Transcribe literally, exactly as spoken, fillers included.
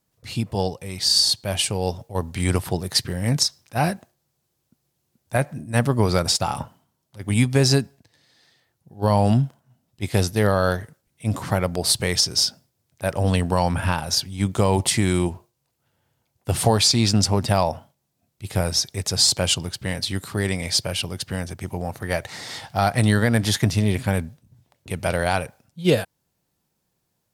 people a special or beautiful experience, that that never goes out of style. Like when you visit Rome, because there are incredible spaces that only Rome has. You go to the Four Seasons Hotel because it's a special experience. You're creating a special experience that people won't forget. Uh, and you're going to just continue to kind of get better at it. Yeah.